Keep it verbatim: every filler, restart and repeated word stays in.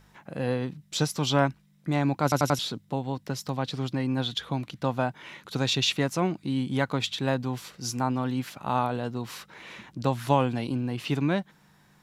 Przez to, że miałem okazję potestować różne inne rzeczy HomeKitowe, które się świecą i jakość LEDów z Nanolive, a LEDów dowolnej innej firmy